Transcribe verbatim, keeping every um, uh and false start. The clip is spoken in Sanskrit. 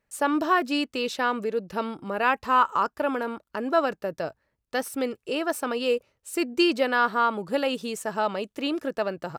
सम्भाजी तेषां विरुद्धं मराठा आक्रमणम् अन्ववर्तत, तस्मिन् एव समये सिद्दी जनाः मुघलैः सह मैत्रीं कृतवन्तः।